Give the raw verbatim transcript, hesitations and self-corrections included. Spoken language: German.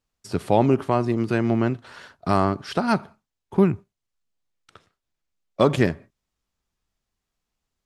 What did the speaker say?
Formel quasi im selben Moment. Äh, stark, cool. Okay.